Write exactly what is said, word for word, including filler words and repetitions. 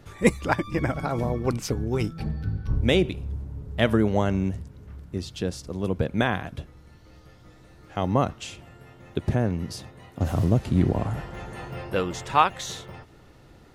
Like, you know, I want once a week. Maybe everyone is just a little bit mad. How much depends on how lucky you are. Those talks